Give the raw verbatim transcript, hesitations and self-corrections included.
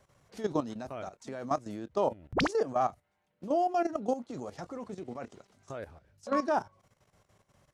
きゅうごになった違いをまず言うと、以前はノーマルのごひゃくきゅうじゅうごはひゃくろくじゅうご馬力だったんです。はいはい、それが